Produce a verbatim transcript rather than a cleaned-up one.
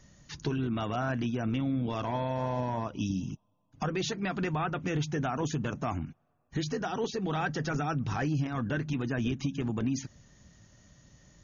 तुल मवालिया मिन वराई, और बेशक मैं अपने बाद अपने रिश्तेदारों से डरता हूँ। रिश्तेदारों से मुराद चचाजाद भाई हैं, और डर की वजह यह थी कि वो बनी